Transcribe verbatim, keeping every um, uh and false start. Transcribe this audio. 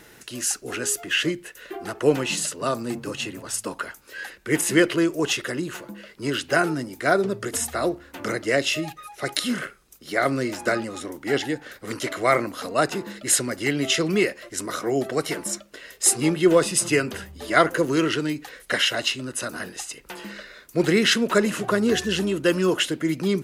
Кис уже спешит на помощь славной дочери Востока. Пред светлые очи калифа нежданно-негаданно предстал бродячий факир, явно из дальнего зарубежья, в антикварном халате и самодельной челме из махрового полотенца. С ним его ассистент, ярко выраженной кошачьей национальности. Мудрейшему калифу, конечно же, невдомек, что перед ним